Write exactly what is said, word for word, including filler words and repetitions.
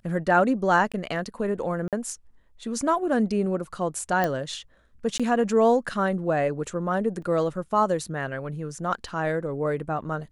In her dowdy black and antiquated ornaments, she was not what Undine would have called stylish, but she had a droll, kind way which reminded the girl of her father's manner when he was not tired or worried about money.